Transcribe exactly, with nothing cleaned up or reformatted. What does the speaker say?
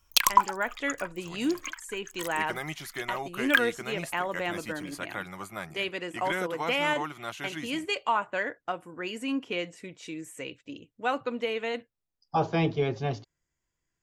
and director of the Youth Safety Lab at the University of Alabama, Birmingham. David is also a dad, and he is the author of Raising Kids Who Choose Safety. Welcome, David. Oh, thank you. It's nice to